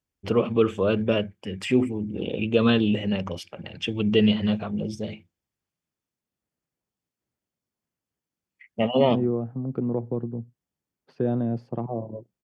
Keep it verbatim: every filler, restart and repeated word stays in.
تروح بالفؤاد بقى ت- تشوفوا الجمال اللي هناك أصلا، يعني تشوفوا الدنيا هناك عاملة إزاي. يعني أنا ايوه، احنا ممكن نروح برضو. بس يعني الصراحة